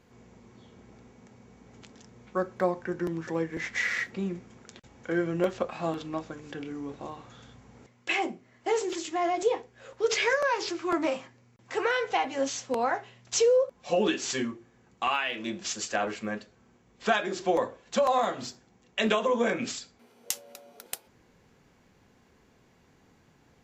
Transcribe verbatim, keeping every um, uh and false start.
Wreck Doctor Doom's latest scheme, even if it has nothing to do with us. Ben, that isn't such a bad idea. We'll terrorize the poor man. Come on, Fabulous Four, to... Hold it, Sue. I lead this establishment. Fabulous Four, to arms and other limbs.